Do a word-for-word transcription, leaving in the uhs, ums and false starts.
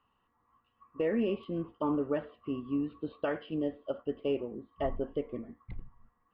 Variations on the recipe use the starchiness of potatoes as a thickener.